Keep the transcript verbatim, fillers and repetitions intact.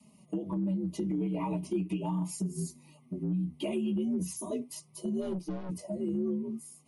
augmented reality glasses, we gain insight to the details.